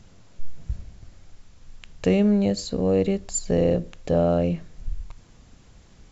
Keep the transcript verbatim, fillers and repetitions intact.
ты мне свой рецепт дай